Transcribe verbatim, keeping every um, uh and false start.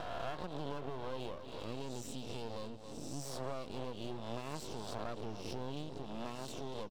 Welcome to Yoga Warrior. My name is C K Lin. This is where I interview masters about their journey to master the